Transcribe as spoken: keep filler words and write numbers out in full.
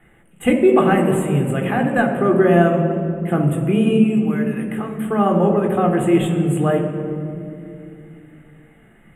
Take me behind the scenes. Like, how did that program come to be? Where did it come from? What were the conversations like?